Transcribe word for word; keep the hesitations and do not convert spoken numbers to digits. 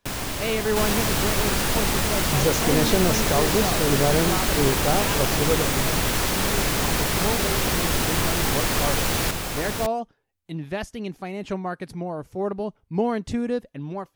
Hey everyone, here's a great way to support your show. Ens desconeixen les causes que li varen provocar la seva definició. Their goal? Investing in financial markets more affordable, more intuitive, and more